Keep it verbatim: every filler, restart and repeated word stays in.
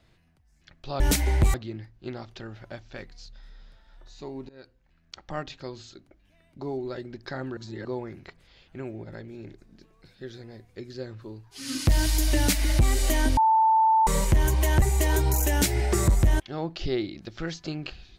plugin in After Effects, so the particles go like the cameras they are going. You know what I mean? Here's an example. Okay, the first thing